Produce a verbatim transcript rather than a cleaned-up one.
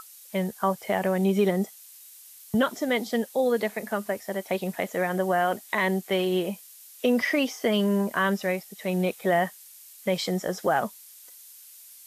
in Aotearoa, New Zealand. Not to mention all the different conflicts that are taking place around the world and the increasing arms race between nuclear nations as well.